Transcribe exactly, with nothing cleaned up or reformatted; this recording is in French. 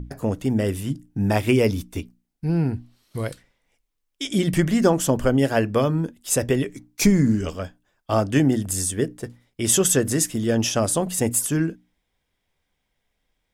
raconter ma vie, ma réalité. Mmh, ouais. Il publie donc son premier album qui s'appelle « Cure » en deux mille dix-huit. Et sur ce disque, il y a une chanson qui s'intitule